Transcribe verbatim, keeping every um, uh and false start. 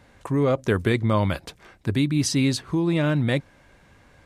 Grew up their big moment. The B B C's Julian Meg